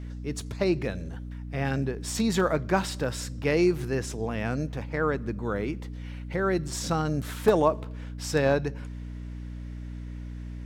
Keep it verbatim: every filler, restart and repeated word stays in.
It's pagan. And Caesar Augustus gave this land to Herod the Great. Herod's son Philip said,